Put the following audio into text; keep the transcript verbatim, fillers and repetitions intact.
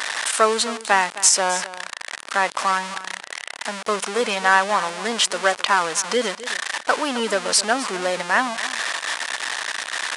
Frozen facts, sir, cried Klein. And both Liddy and I want to lynch the reptile as did it, but we neither of us know who laid him out.